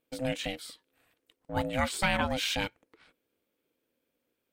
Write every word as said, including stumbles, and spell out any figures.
New Chiefs, when you're saying all this shit,